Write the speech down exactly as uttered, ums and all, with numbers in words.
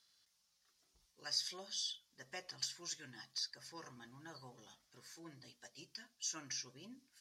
Les flors, de pètals fusionats que formen una gola profunda i petita, són sovint